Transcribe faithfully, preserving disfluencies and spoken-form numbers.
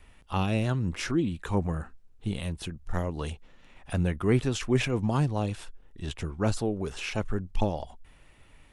"I am Tree Comber," he answered proudly, "and the greatest wish of my life is to wrestle with Shepherd Paul."